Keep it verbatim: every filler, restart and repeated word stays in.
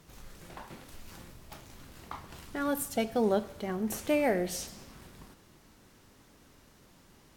Now let's take a look downstairs.